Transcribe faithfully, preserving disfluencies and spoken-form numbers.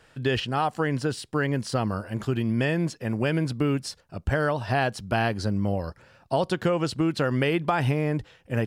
edition offerings this spring and summer, including men's and women's boots, apparel, hats, bags, and more. Alta Covas boots are made by hand in a